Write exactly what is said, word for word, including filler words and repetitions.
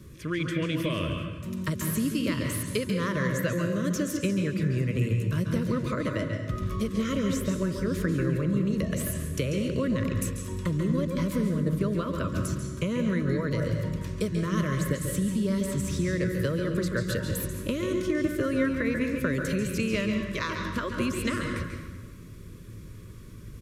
three twenty-five. At C V S, it matters that we're not just in your community, but that we're part of it. It matters that we're here for you when you need us, day or night. And we want everyone to feel welcomed and rewarded. It matters that C V S is here to fill your prescriptions and here to fill your craving for a tasty and, yeah, healthy snack.